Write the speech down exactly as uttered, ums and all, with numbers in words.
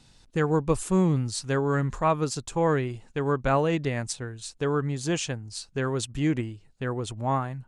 There were buffoons, there were improvisatori, there were ballet dancers, there were musicians, there was beauty, there was wine.